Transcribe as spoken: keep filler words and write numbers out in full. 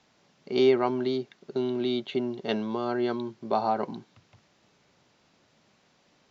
A Ramli Ng Li Chin and Mariam Baharom